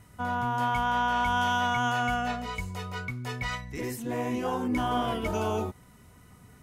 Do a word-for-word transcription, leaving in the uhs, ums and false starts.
This Leonardo